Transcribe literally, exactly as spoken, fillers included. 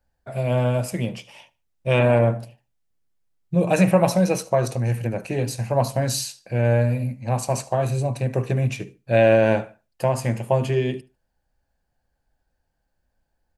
É o seguinte, é, no- as informações às quais eu estou me referindo aqui são informações é, em relação às quais eles não têm por que mentir. É, então, assim, estou falando de.